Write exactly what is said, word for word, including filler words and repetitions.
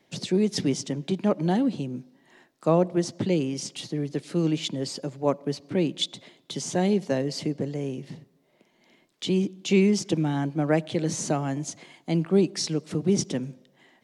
through its wisdom, did not know him, God was pleased through the foolishness of what was preached to save those who believe. Jews demand miraculous signs, and Greeks look for wisdom.